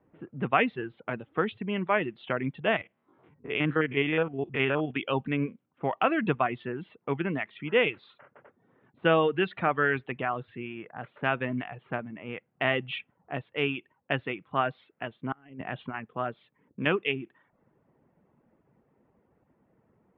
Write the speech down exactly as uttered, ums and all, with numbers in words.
devices are the first to be invited starting today. The Android beta will, beta will be opening for other devices over the next few days. So this covers the Galaxy S seven, S seven Edge, S eight, S eight Plus, S nine, S nine Plus, Note eight,